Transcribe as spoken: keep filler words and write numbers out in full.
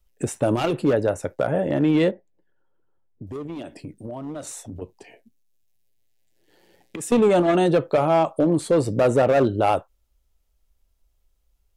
इस्तेमाल किया जा सकता है, यानी ये देवियां थी, मुअन्नस बुत थे। इसीलिए उन्होंने जब कहा उमसुस बजर लात,